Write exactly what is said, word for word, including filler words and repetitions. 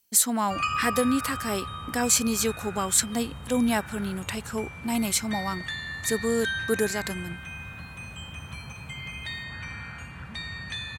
समाव हादोरनि थाखाय गावसिनि जिउखौ बाउसोमनाय रौनियाफोरनि नुथायखौ नायनाय समाव आं जोबोद बोदोर जादोंमोन।